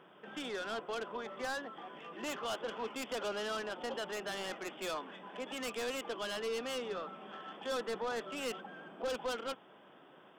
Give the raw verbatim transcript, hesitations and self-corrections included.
¿no? El Poder Judicial, lejos de hacer justicia, condenó a inocente a treinta años de prisión. ¿Qué tiene que ver esto con la ley de medios? Yo lo que te puedo decir es cuál fue el rol